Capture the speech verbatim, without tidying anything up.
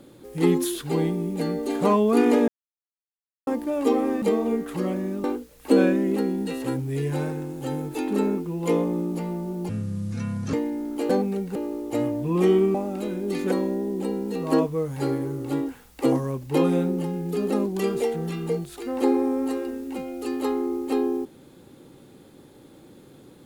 Each week away like a rainbow trail fades in the afterglow, and the blue eyes of her hair are a blend of the western sky.